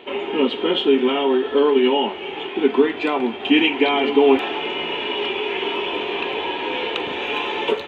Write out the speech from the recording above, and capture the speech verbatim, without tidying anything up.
You know, especially Lowry early on. Did a great job of getting guys going.